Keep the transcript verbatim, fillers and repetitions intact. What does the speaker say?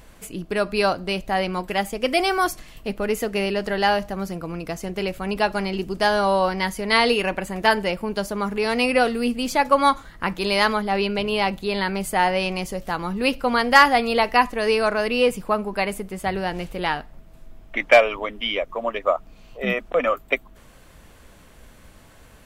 y propio de esta democracia que tenemos. Es por eso que del otro lado estamos en comunicación telefónica con el diputado nacional y representante de Juntos Somos Río Negro, Luis Di Giacomo, a quien le damos la bienvenida aquí en la mesa de En Eso Estamos. Luis, ¿cómo andás? Daniela Castro, Diego Rodríguez y Juan Cucarese te saludan de este lado. ¿Qué tal? Buen día, ¿cómo les va? Eh, bueno, te...